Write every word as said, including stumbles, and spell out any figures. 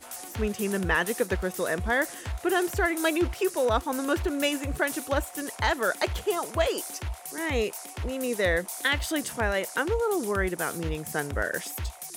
to maintain the magic of the Crystal Empire, but I'm starting my new pupil off on the most amazing friendship lesson ever. I can't wait. Right, me neither. Actually, Twilight, I'm a little worried about meeting Sunburst.